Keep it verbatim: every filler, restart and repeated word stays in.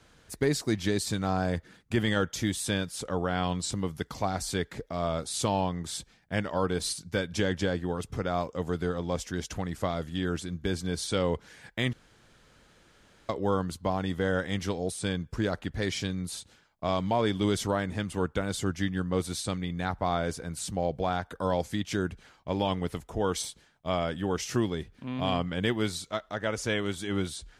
It's basically Jason and I giving our two cents around some of the classic uh, songs and artists that Jag Jaguars put out over their illustrious twenty-five years in business. So, and Worms, Bon Iver, Angel Olsen, Preoccupations, uh, Molly Lewis, Ryan Hemsworth, Dinosaur Junior, Moses Sumney, Nap Eyes, and Small Black are all featured, along with, of course, uh, yours truly. Mm. Um, and it was, I, I got to say, it was, it was